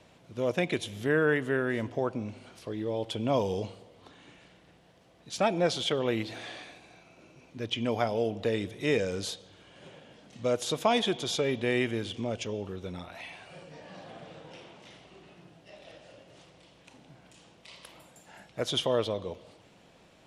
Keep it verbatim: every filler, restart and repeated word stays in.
Though I think it's very, very important for you all to know, it's not necessarily that you know how old Dave is, but suffice it to say Dave is much older than I. That's as far as I'll go.